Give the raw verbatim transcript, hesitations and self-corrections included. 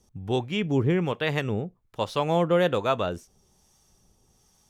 বগী বুঢ়ীৰ মতে হেনো ফচঙৰ দৰে দগাবাজ